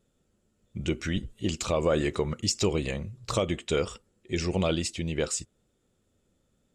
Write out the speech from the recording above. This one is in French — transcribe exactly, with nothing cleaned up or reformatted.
Depuis, il travaille comme historien, traducteur et journaliste universitaire.